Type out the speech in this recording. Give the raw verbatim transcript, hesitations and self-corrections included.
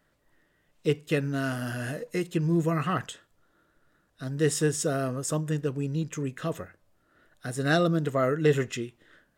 it can uh, it can move our heart. And this is uh, something that we need to recover as an element of our liturgy.